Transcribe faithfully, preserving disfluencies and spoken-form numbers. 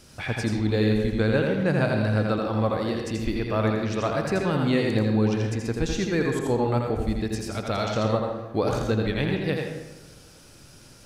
أصبحت الولاية في بلاغ لها أن هذا الأمر يأتي في إطار الإجراءات الرامية إلى مواجهة تفشي فيروس كورونا كوفيد تسعة عشر وأخذا بعين الاعتبار